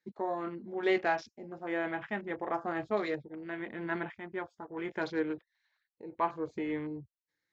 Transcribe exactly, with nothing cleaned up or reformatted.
con muletas en una salida de emergencia por razones obvias, porque en una, en una emergencia obstaculizas el, el paso si,